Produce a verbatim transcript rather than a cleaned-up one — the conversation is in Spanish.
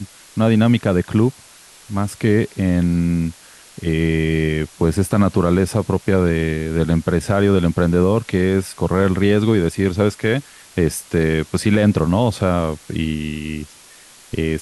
una dinámica de club más que en eh, pues esta naturaleza propia de, del empresario, del emprendedor, que es correr el riesgo y decir, ¿sabes qué? Este, pues sí le entro, ¿no? O sea, y eh,